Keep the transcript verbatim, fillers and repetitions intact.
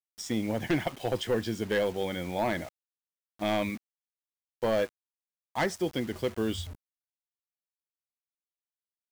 seeing whether or not Paul George is available and in the lineup. Um, but I still think the Clippers